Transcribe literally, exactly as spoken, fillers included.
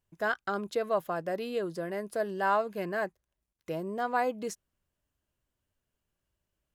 तांकां आमचे वफादारी येवजण्यांचो लाव घेनात तेन्ना वायट दिसता.